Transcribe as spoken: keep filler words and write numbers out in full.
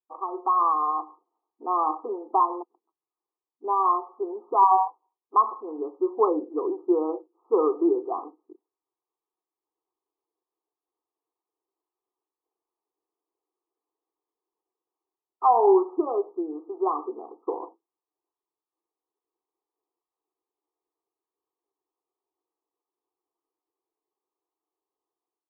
开发那订单，那行销 marketing 也是会有一些策略这样子。哦，确实是这样子，没有错。